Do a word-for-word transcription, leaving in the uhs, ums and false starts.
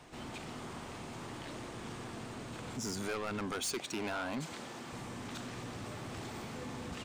This is villa number sixty-nine.